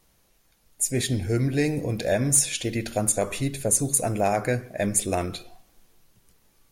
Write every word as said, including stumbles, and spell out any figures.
Zwischen Hümmling und Ems steht die Transrapid-Versuchsanlage Emsland.